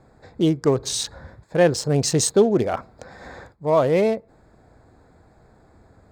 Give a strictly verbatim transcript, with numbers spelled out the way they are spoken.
i Guds frälsningshistoria. Vad är